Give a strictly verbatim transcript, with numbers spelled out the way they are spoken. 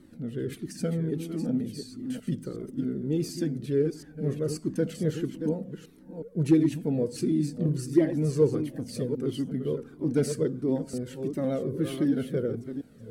że jeśli chcemy mieć tu na miejscu szpital i miejsce, gdzie można skutecznie, szybko udzielić pomocy i, lub zdiagnozować pacjenta, żeby go odesłać do szpitala wyższej referencji.